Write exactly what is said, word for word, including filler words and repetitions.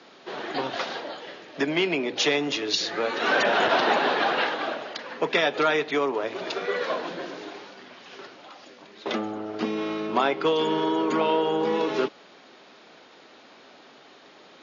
Well, the meaning, it changes, but... Okay, I'll try it your way. Michael rode the